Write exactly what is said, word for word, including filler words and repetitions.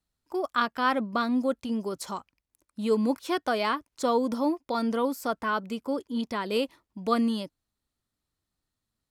को आकार बाङ्गोटिङ्गो छ, यो मुख्यतया चौधौँ पन्ध्रौँ शताब्दीको इँटाले बनिए।